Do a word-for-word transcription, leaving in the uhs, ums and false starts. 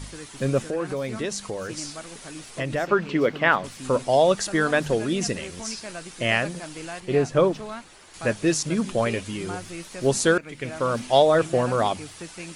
in the foregoing discourse, endeavored to account for all experimental reasonings, and it is hoped that this new point of view will serve to confirm all our former observations.